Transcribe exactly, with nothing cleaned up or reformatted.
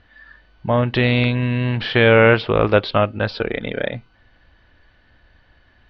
Mounting shares, well, that's not necessary anyway.